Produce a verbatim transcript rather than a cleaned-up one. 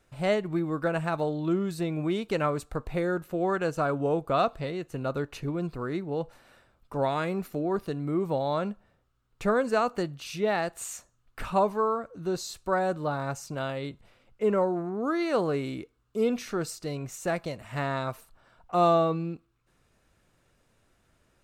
Head, we were going to have a losing week, and I was prepared for it as I woke up. Hey, it's another two and three. We'll grind forth and move on. Turns out the Jets cover the spread last night in a really interesting second half. Um,